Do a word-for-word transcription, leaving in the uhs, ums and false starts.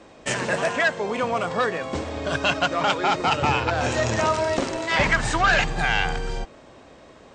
Careful, we don't want to hurt him. No, we wouldn't do that. Make him swim!